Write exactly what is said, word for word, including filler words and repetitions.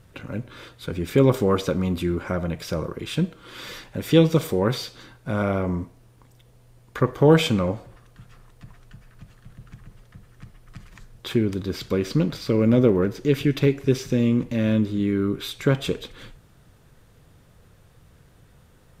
right? So if you feel a force, that means you have an acceleration. And feels the force um, proportional to the displacement. So in other words, if you take this thing and you stretch it